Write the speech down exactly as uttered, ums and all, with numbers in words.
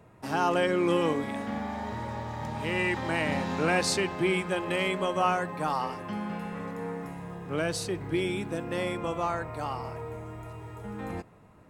Hallelujah. Amen. Blessed be the name of our God. Blessed be the name of our God.